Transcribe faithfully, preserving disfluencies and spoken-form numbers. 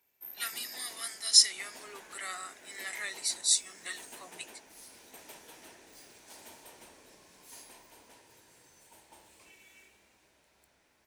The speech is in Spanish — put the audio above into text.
La misma banda se vio involucrada en la realización del cómic.